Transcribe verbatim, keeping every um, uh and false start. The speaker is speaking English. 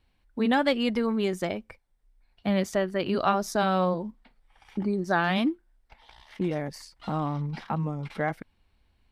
we know that you do music, and it says that you also design. Yes, um, I'm a graphic